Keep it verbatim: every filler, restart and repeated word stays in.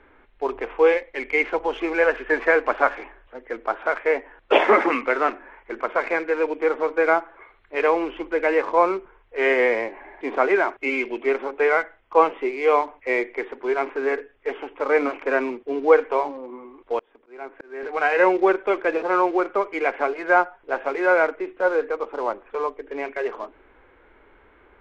porque fue el que hizo posible la existencia del pasaje. O sea, que el pasaje, perdón, el pasaje antes de Gutiérrez Ortega era un simple callejón eh, sin salida, y Gutiérrez Ortega consiguió eh, que se pudieran ceder esos terrenos, que eran un huerto, un, pues se pudieran ceder, bueno, era un huerto, el callejón era un huerto, y la salida, la salida de artistas del Teatro Cervantes, eso es lo que tenía el callejón.